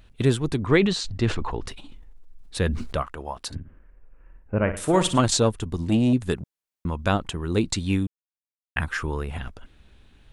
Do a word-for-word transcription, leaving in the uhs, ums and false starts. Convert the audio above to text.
"It is with the greatest difficulty," said Doctor Watson, "that I force myself to believe that what I am about to relate to you actually happened."